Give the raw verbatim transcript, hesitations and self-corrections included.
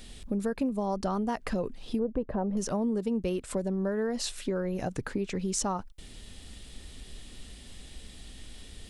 When Verkenval donned that coat, he would become his own living bait for the murderous fury of the creature he saw.